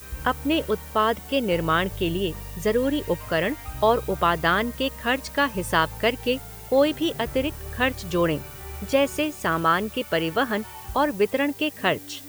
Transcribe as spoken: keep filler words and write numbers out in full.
अपने उत्पाद के निर्माण के लिए जरूरी उपकरण और उपादान के खर्च का हिसाब करके कोई भी अतिरिक्त खर्च जोड़ें, जैसे सामान के परिवहन और वितरण के खर्च।